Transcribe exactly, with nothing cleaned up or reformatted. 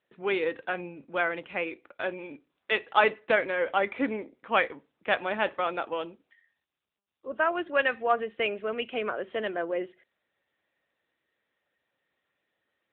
weird and wearing a cape, and it, I don't know, I couldn't quite get my head around that one. Well, that was one of Waz's things when we came out of the cinema, was